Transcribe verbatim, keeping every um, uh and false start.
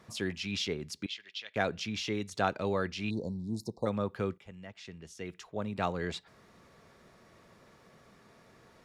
G-Shades. Be sure to check out g shades dot org and use the promo code CONNECTION to save twenty dollars